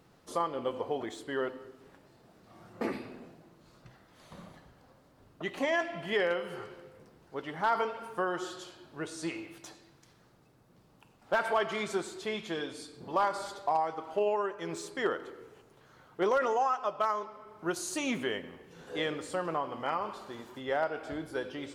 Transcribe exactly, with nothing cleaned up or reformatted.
Son, and of the Holy Spirit. You can't give what you haven't first received. That's why Jesus teaches, blessed are the poor in spirit. We learn a lot about receiving in the Sermon on the Mount, the Beatitudes that Jesus